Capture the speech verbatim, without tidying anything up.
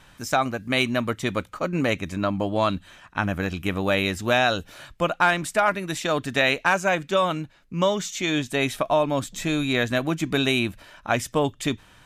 the song that made number two but couldn't make it to number one, and I have a little giveaway as well. But I'm starting the show today, as I've done most Tuesdays for almost two years now. Would you believe I spoke to